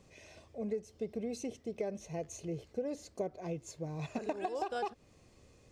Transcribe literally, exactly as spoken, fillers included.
Und jetzt begrüße ich die ganz herzlich. Grüß Gott, Alzwa. Hallo. Grüß Gott.